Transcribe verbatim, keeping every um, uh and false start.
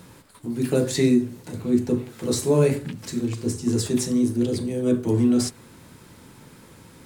Obvykle při takovýchto proslovech příležitosti zasvěcení zdůrazňujeme povinnost